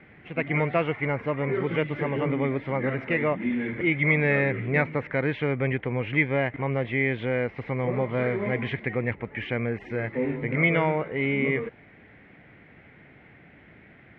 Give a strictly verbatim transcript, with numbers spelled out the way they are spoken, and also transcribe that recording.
Przy takim montażu finansowym z budżetu samorządu województwa mazowieckiego i gminy miasta Skaryszewo będzie to możliwe. Mam nadzieję, że stosowną umowę w najbliższych tygodniach podpiszemy z gminą i